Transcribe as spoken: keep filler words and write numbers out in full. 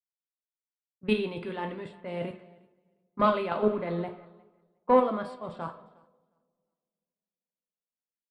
Viinikylän mysteerit. Malja uudelle. Kolmas osa.